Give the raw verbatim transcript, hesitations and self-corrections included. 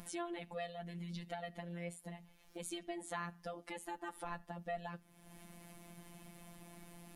generazione è quella del digitale terrestre e si è pensato che è stata fatta per la